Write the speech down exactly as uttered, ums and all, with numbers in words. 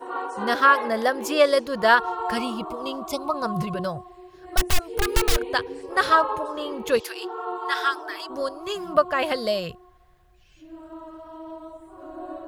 ꯅꯍꯥꯛꯅ ꯂꯝꯖꯦꯜ ꯑꯗꯨꯗ ꯀꯔꯤꯒꯤ ꯄꯨꯛꯅꯤꯡ ꯆꯪꯕ ꯉꯝꯗ꯭ꯔꯤꯕꯅꯣ? ꯃꯇꯝ ꯄꯨꯝꯅꯃꯛꯇ ꯅꯍꯥꯛ ꯄꯨꯛꯅꯤꯡ ꯆꯣꯏꯊꯣꯛꯏ꯫ ꯅꯍꯥꯛꯅ ꯑꯩꯕꯨ ꯅꯤꯡꯕ ꯀꯥꯏꯍꯜꯂꯦ꯫